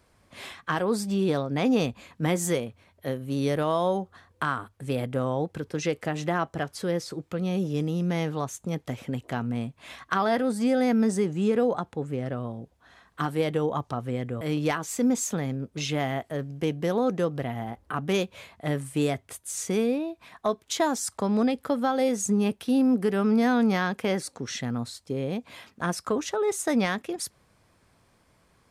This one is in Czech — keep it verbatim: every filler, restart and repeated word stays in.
A rozdíl není mezi vírou a vědou, protože každá pracuje s úplně jinými vlastně technikami, ale rozdíl je mezi vírou a pověrou a vědou a pavědou. Já si myslím, že by bylo dobré, aby vědci občas komunikovali s někým, kdo měl nějaké zkušenosti a zkoušeli se nějakým způsobem